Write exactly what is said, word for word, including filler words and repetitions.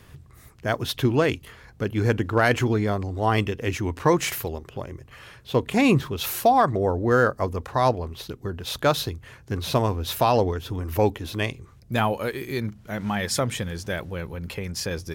that was too late. But you had to gradually unwind it as you approached full employment. So Keynes was far more aware of the problems that we're discussing than some of his followers who invoke his name. Now, in, my assumption is that when, when Keynes says that